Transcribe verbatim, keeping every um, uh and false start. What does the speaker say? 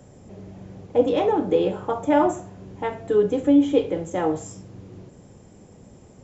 at the end of the day hotels have to differentiate themselves